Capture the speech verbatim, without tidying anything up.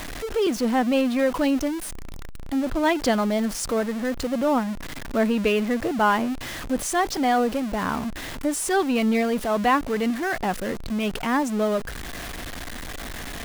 Pleased to have made your acquaintance." And the polite gentleman escorted her to the door, where he bade her good-bye with such an elegant bow that Sylvia nearly fell backward in her effort to make as low a